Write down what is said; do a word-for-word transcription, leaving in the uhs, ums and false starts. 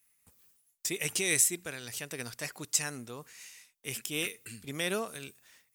Sí, hay que decir para la gente que nos está escuchando, es que primero el,